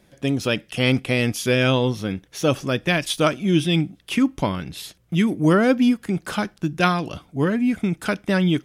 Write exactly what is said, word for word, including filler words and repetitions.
things like can-can sales and stuff like that, start using coupons. You, wherever you can cut the dollar, wherever you can cut down your